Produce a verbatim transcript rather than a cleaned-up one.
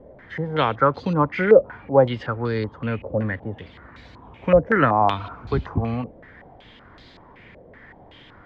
其实啊，只要空调制热，外机才会从那个孔里面滴水。空调制冷啊，会从